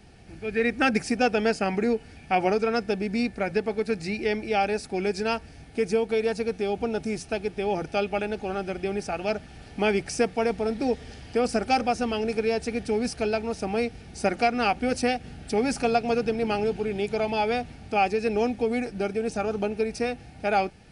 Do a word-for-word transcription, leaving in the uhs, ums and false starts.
તો જે રીતના દીક્ષિતા તમે સાંભળ્યું આ વડોદરાના તબીબી પ્રાધ્યાપકો છે જીએમઈઆરએસ કોલેજના કે જેઓ કહી રહ્યા છે કે તેઓ પણ નથી ઈચ્છતા કે તેઓ હડતાલ પાડે અને કોરોના દર્દીઓની સારવારમાં વિક્ષેપ પડે, પરંતુ તેઓ સરકાર પાસે માંગણી કરી રહ્યા છે કે ચોવીસ કલાકનો સમય સરકારને આપ્યો છે. ચોવીસ કલાકમાં જો તેમની માંગણીઓ પૂરી નહીં કરવામાં આવે તો આજે જે નોન કોવિડ દર્દીઓની સારવાર બંધ કરી છે ત્યારે